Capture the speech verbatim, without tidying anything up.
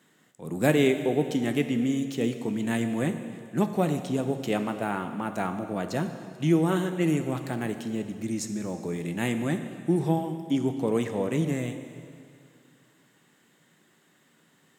Ũrugarĩ ũgũkinya gĩthimi kĩa ikũmi na ĩmwe, no kwarĩkia gũkĩa mathaa mathaa mũgwanja, riũa nĩrĩgwaka na rĩkinye degrees mĩrongo ĩrĩ na ĩmwe, huho igũkorwo ihoreire.